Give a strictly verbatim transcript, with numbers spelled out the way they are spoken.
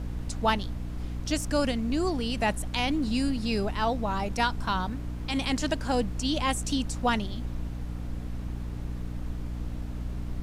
twenty. Just go to Nuuly, that's N U U L Y dot com, and enter the code D S T twenty.